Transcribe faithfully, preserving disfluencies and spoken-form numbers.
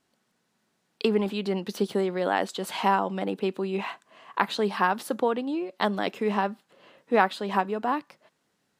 even if you didn't particularly realize just how many people you actually have supporting you and like who have who actually have your back.